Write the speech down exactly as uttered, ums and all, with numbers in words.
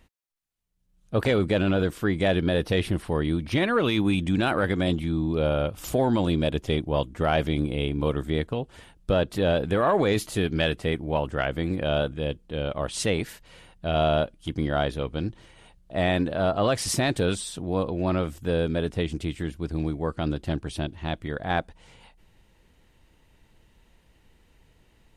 Okay, we've got another free guided meditation for you. Generally, we do not recommend you uh, formally meditate while driving a motor vehicle, but uh, there are ways to meditate while driving uh, that uh, are safe, uh, keeping your eyes open. And uh, Alexa Santos, w- one of the meditation teachers with whom we work on the ten percent Happier app,